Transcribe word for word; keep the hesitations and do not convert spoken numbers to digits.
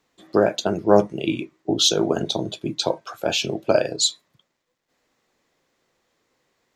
Brett and Rodney also went on to be top professional players.